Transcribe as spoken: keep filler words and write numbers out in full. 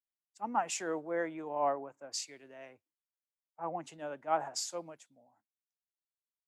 So I'm not sure where you are with us here today. I want you to know that God has so much more.